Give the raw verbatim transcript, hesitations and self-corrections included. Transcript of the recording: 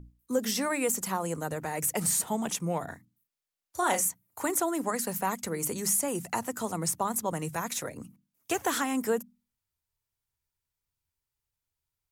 luxurious Italian leather bags, and so much more. Plus, Quince only works with factories that use safe, ethical, and responsible manufacturing. Get the high-end goods